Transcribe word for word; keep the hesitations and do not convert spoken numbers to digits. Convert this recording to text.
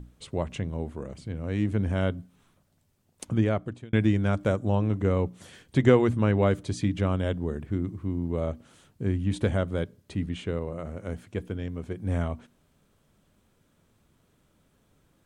watching over us. You know, I even had the opportunity not that long ago to go with my wife to see John Edward, who who uh, used to have that T V show. Uh, I forget the name of it now.